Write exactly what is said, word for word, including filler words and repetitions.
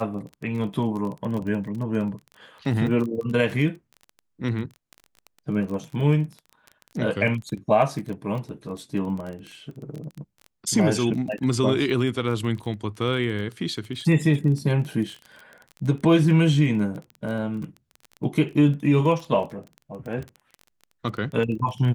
em outubro ou novembro, novembro, uhum. fui ver o André Rio, uhum. também gosto muito. Okay. Uh, é música clássica, pronto, aquele estilo mais... Uh, sim, mais, mas, ele, mais mas ele, ele interage muito com a plateia, é fixe, é fixe. Sim, sim, sim, sim, é muito fixe. Depois imagina, um, o que, eu, eu gosto de ópera, ok? Ok. Uh, gosto muito